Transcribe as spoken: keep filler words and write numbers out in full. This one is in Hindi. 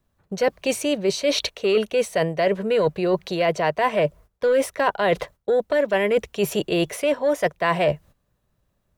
जब किसी विशिष्ट खेल के संदर्भ में उपयोग किया जाता है तो इसका अर्थ ऊपर वर्णित किसी एक से हो सकता है।